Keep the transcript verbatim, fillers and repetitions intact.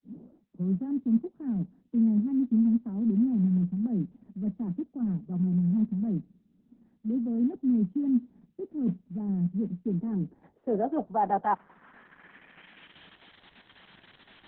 Thời gian chấm phúc khảo từ ngày hai mươi chín tháng sáu đến ngày mười một tháng bảy và trả kết quả vào ngày mười hai tháng bảy. Đối với lớp nghề chuyên, tích hợp và diện tuyển thẳng, Sở Giáo dục và Đào tạo